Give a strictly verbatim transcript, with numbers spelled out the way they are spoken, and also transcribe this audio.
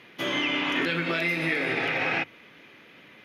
Everybody in here.